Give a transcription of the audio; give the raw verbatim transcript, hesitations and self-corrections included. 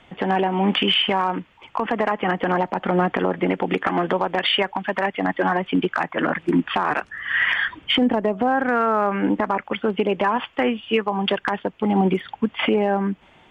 Naționale a Muncii și a Confederația Națională a Patronatelor din Republica Moldova, dar și a Confederația Națională a Sindicatelor din țară. Și, într-adevăr, pe parcursul zilei de astăzi vom încerca să punem în discuție